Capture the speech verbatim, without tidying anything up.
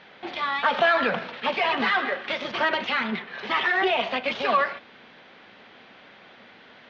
I found her. I found her. This is Clementine. Is that her? Yes, I can sure.